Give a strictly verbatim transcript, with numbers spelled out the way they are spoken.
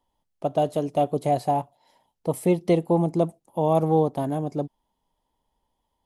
पता चलता है कुछ ऐसा, तो फिर तेरे को मतलब और वो होता है ना मतलब।